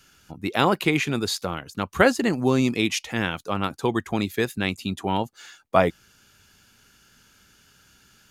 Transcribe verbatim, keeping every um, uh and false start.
The allocation of the stars. Now, President William H. Taft on October twenty-fifth, nineteen twelve, by